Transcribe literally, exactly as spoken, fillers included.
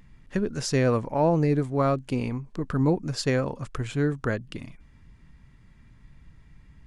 prohibit the sale of all native wild game, but promote the sale of preserve-bred game.